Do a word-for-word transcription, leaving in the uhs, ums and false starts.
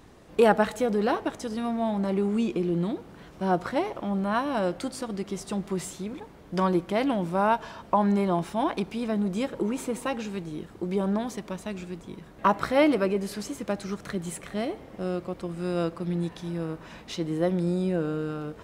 Et à partir de là, à partir du moment où on a le oui et le non, bah après, on a euh, toutes sortes de questions possibles dans lesquelles on va emmener l'enfant et puis il va nous dire « oui, c'est ça que je veux dire » ou bien « non, c'est pas ça que je veux dire ». Après, les baguettes de saucisses, c'est pas toujours très discret euh, quand on veut communiquer euh, chez des amis, euh,